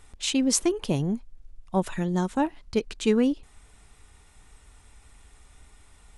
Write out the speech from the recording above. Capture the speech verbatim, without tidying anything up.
She was thinking of her lover, Dick Dewey.